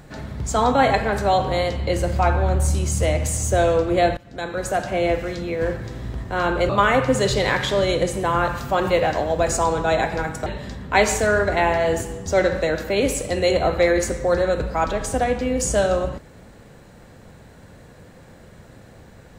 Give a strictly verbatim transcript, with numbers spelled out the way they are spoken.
Solomon Valley Economic Development is a five oh one c six, so we have members that pay every year. Um, and my position actually is not funded at all by Solomon Valley Economic Development. I serve as sort of their face, and they are very supportive of the projects that I do. So